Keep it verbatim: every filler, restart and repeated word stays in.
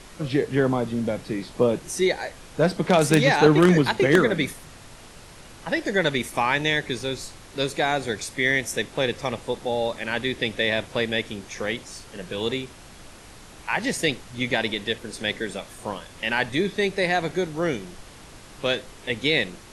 Je- Jeremiah Jean-Baptiste, but see, I, that's because see, they just, yeah, their room was I think barren. They're gonna be, I think they're going to be fine there because those those guys are experienced. They've played a ton of football, and I do think they have playmaking traits and ability. I just think you got to get difference makers up front, and I do think they have a good room. But again,